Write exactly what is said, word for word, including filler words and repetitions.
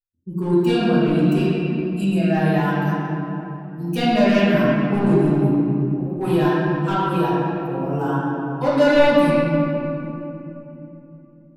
ǹkè òke nwèrè ike inyere ya aka, ǹke mere nà o wèlìrì ụkwụ ya hapụ ya kà ọ laa. Obere ogè